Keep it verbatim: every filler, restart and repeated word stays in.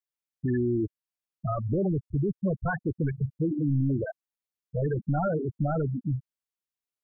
to uh, building a traditional practice in a completely new way. Right? It's not a, it's not a